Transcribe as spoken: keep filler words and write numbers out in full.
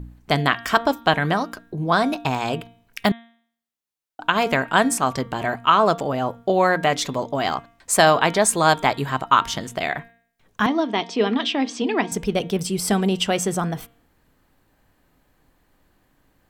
Then that cup of buttermilk, one egg, and either unsalted butter, olive oil, or vegetable oil. So I just love that you have options there. I love that too. I'm not sure I've seen a recipe that gives you so many choices on the